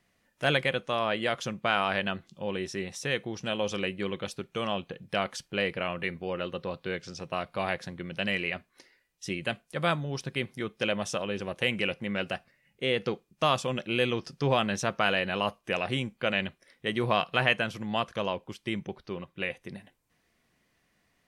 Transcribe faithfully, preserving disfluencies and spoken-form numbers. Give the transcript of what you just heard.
Tällä kertaa jakson pääaiheena olisi C kuusikymmentäneljä julkaistu Donald Ducks Playgroundin vuodelta tuhatyhdeksänsataakahdeksankymmentäneljä. Siitä ja vähän muustakin juttelemassa olisivat henkilöt nimeltä Eetu, taas on lelut tuhannen säpäleinä lattialla Hinkkanen, ja Juha, lähetän sun matkalaukkus Timbuktuun Lehtinen.